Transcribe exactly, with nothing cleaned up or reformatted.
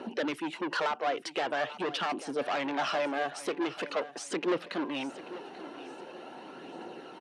then if you can collaborate together, your chances of owning a home are significant, significantly increased.